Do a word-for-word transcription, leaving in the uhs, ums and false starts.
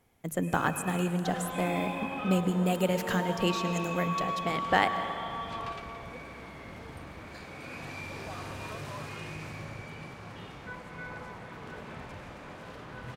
and thoughts, not even just their maybe negative connotation in the word judgment, but